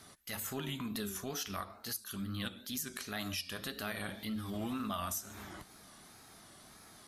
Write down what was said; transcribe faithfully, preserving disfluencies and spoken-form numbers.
Der vorliegende Vorschlag diskriminiert diese kleinen Städte daher in hohem Maße.